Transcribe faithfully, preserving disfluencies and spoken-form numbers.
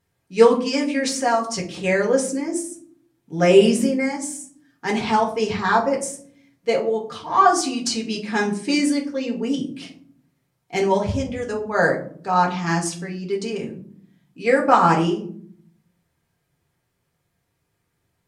You'll give yourself to carelessness, laziness, unhealthy habits that will cause you to become physically weak and will hinder the work God has for you to do. Your body